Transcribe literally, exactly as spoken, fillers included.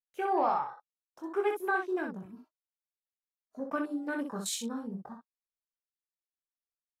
今日は特別な日なんだろ？他に何かしないのか？